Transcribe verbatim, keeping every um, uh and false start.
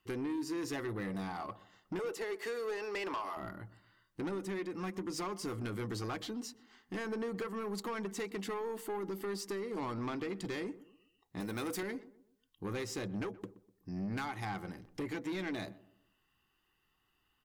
The news is everywhere now. Military coup in Myanmar. The military didn't like the results of November's elections, and the new government was going to take control for the first day on Monday, today. And the military? Well, they said nope, not having it. They cut the internet.